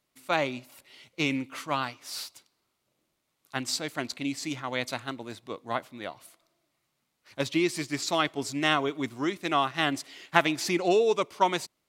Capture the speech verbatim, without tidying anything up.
faith in Christ. And so, friends, can you see how we are to handle this book right from the off? As Jesus' disciples now, with Ruth in our hands, having seen all the promises